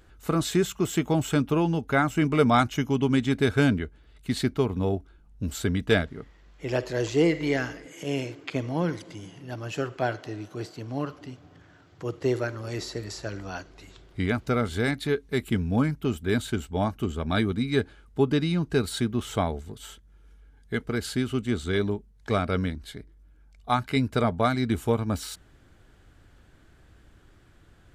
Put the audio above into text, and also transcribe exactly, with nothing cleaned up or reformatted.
Francisco se concentrou no caso emblemático do Mediterrâneo, que se tornou um cemitério. E a tragédia é que molti, a maior parte de questi morti, potevano essere salvati. E a tragédia é que muitos desses mortos, a maioria, poderiam ter sido salvos. É preciso dizê-lo claramente. Há quem trabalhe de forma